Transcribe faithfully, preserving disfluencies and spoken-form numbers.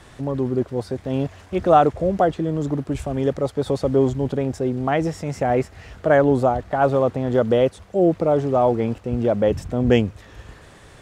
uma dúvida que você tenha. E claro, compartilhe nos grupos de família para as pessoas saberem os nutrientes aí mais essenciais para ela usar caso ela tenha diabetes ou para ajudar alguém que tem diabetes também.